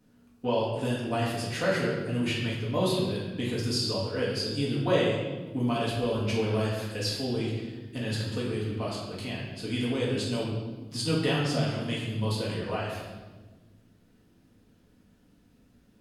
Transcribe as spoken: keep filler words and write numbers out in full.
well, then life is a treasure and we should make the most of it because this is all there is. And either way, we might as well enjoy life as fully and as completely as we possibly can. So either way, there's no there's no downside from making the most out of your life.